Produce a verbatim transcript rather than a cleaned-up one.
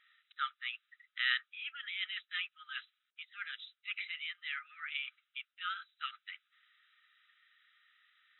something, and even in his thankfulness, he sort of sticks it in there, or he, he does something.